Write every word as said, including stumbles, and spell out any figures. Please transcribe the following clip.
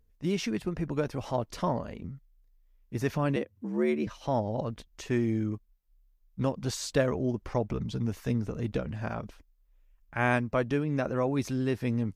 The issue is when people go through a hard time is they find it really hard to not just stare at all the problems and the things that they don't have. And by doing that, they're always living in